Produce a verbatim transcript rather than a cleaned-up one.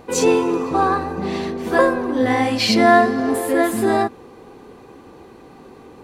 情话，风来声瑟瑟。